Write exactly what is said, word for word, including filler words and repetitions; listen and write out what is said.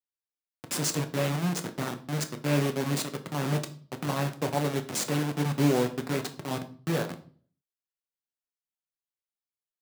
Existing planes that are used for variable mission deployment are flying for holiday to stay within board the greater part of the year.